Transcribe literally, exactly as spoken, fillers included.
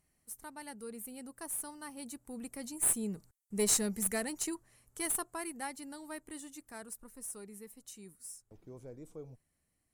Os trabalhadores em educação na rede pública de ensino. Deschamps garantiu que essa paridade não vai prejudicar os professores efetivos. O que houve ali foi um